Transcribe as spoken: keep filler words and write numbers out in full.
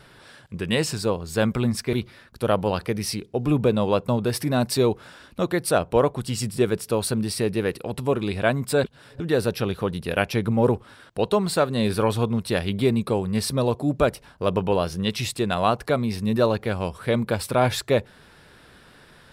Dnes zo Zemplínskej, ktorá bola kedysi obľúbenou letnou destináciou, no keď sa po roku devätnásťstoosemdesiatdeväť otvorili hranice, ľudia začali chodiť radšej k moru. Potom sa v nej z rozhodnutia hygienikov nesmelo kúpať, lebo bola znečistená látkami z nedalekého Chemka Strážske.